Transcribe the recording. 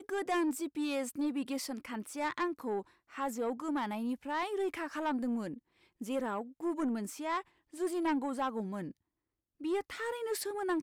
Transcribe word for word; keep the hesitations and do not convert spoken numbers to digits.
गोदान जि P S navigation खान्थिया आंखौ हाजोआव गोमानायनिफ्राय रैखा खालामदोंमोन, जेराव गुबुन मोनसेआ जुजिनांगौ जागौमोन। बेयो थारैनो सोमोनांथाव!